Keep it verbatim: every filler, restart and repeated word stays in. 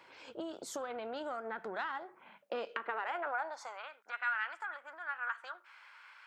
y su enemigo natural eh, acabará enamorándose de él y acabarán estableciendo una relación